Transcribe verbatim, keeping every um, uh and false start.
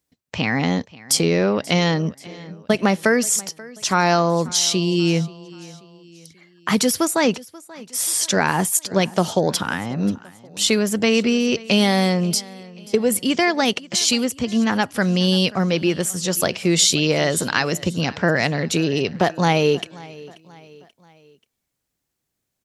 parent too. And like my first child, she, I just was like stressed like the whole time she was a baby. And it was either like she was picking that up from me, or maybe this is just like who she is and I was picking up her energy. But like,